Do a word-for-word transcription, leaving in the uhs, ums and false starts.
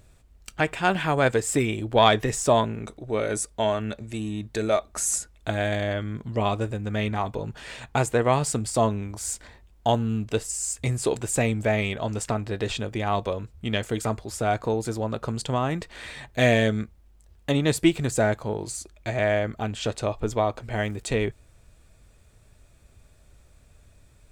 I can, however, see why this song was on the deluxe um, rather than the main album, as there are some songs on the in sort of the same vein on the standard edition of the album. You know, for example, Circles is one that comes to mind. Um, and, you know, speaking of Circles um, and Shut Up as well, comparing the two,